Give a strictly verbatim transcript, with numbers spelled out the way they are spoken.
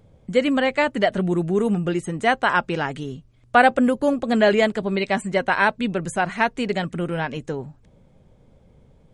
Jadi mereka tidak terburu-buru membeli senjata api lagi. Para pendukung pengendalian kepemilikan senjata api berbesar hati dengan penurunan itu.